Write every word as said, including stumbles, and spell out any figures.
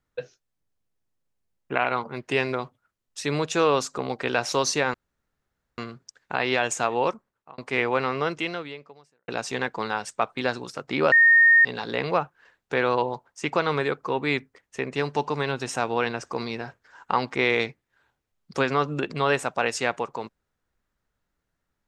Claro, entiendo. Sí, muchos como que la asocian ahí al sabor, aunque bueno, no entiendo bien cómo se relaciona con las papilas gustativas en la lengua, pero sí cuando me dio COVID sentía un poco menos de sabor en las comidas, aunque pues no, no desaparecía por completo.